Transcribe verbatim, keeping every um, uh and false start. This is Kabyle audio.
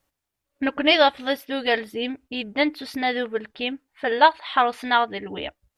Nekni d afḍis d ugelzim, yeddan d tussna d ubelkim, fell-aɣ teḥreṣ-nneɣ d lwi.